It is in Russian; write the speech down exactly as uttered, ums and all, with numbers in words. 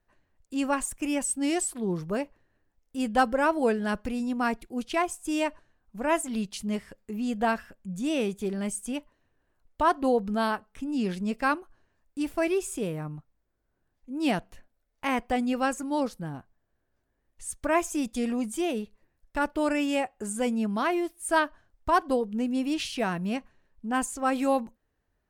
и воскресные службы, и добровольно принимать участие в различных видах деятельности, подобно книжникам и фарисеям. Нет, это невозможно. Спросите людей, которые занимаются подобными вещами на своем